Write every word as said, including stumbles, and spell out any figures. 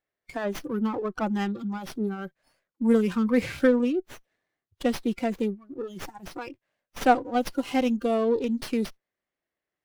because or not work on them unless we are really hungry for leads, just because they weren't really satisfied. So let's go ahead and go into